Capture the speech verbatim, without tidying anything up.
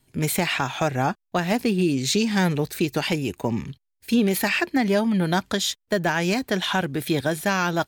مساحة حرة، وهذه جيهان لطفي تحييكم. في مساحتنا اليوم نناقش تداعيات الحرب في غزة على